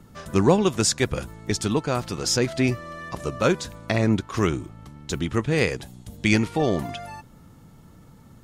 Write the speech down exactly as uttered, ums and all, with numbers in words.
The role of the skipper is to look after the safety of the boat and crew, to be prepared, be informed,